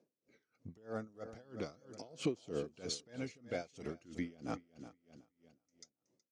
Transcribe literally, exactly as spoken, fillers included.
Baron Ripperda also served as Spanish ambassador to Vienna.